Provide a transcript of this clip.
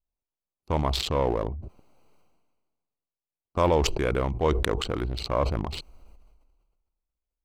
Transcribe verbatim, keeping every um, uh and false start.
Thomas Sowell. Taloustiede on poikkeuksellisessa asemassa.